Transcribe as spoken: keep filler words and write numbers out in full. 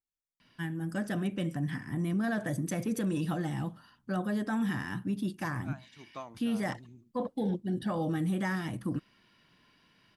มันมันก็จะไม่เป็นปัญหาในเมื่อเราตัดสินใจที่จะมีเขาแล้วเราก็จะต้องหาวิธีการใช่ถูกต้องใช่ที่จะควบคุมคอนโทรลมันให้ได้ถูก